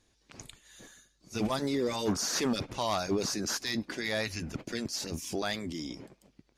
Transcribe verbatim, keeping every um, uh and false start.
The one-year-old Sima Pi was instead created the Prince of Langye.